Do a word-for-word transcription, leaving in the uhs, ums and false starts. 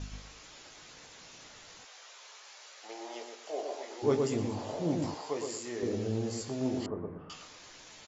Мне похуй, один хуй хозяина не слушает.